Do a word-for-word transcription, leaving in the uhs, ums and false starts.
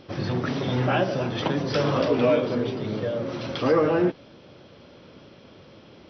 Versucht die Fans zu unterstützen. Ja, ja, nein.